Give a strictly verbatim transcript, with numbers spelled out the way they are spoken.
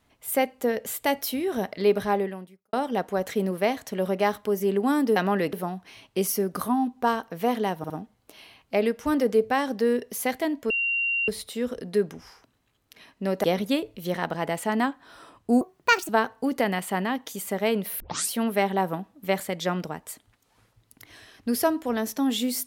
Cette stature, les bras le long du corps, la poitrine ouverte, le regard posé loin devant le devant et ce grand pas vers l'avant, est le point de départ de certaines postures debout. Notre guerrier, Virabhadrasana, ou Parsva Uttanasana, qui serait une flexion vers l'avant, vers cette jambe droite. Nous sommes pour l'instant juste